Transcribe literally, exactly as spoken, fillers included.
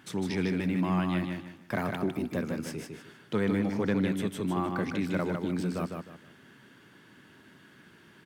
sloužily minimálně krátkou intervenci. To je mimochodem něco, co má každý zdravotník ze zákona.